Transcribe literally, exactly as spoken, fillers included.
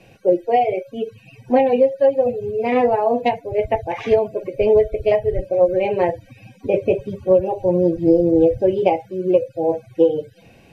pues puede decir, bueno, yo estoy dominado ahora por esta pasión, porque tengo este clase de problemas de este tipo, no comí bien y estoy irascible porque